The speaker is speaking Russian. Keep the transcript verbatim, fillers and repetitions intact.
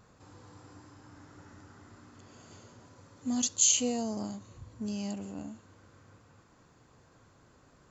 marcello нервы